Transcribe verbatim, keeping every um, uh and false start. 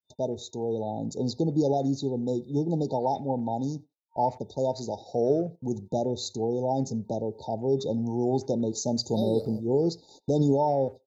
better storylines, and it's going to be a lot easier to make. You're going to make a lot more money off the playoffs as a whole with better storylines and better coverage and rules that make sense to American oh, yeah. viewers than you are